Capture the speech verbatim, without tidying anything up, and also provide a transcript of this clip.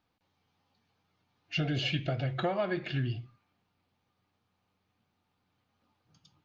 Je ne suis pas d'accord avec lui.